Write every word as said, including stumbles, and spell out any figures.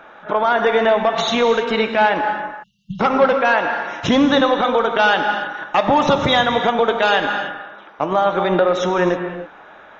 പ്രവാചകന് ബക്ഷിയോട് ചിരിക്കാൻ, മുഖം കൊടുക്കാൻ, ഹിന്ദിന് മുഖം കൊടുക്കാൻ, അബൂ സുഫിയാന് മുഖം കൊടുക്കാൻ അള്ളാഹുവിന്റെ റസൂലിന്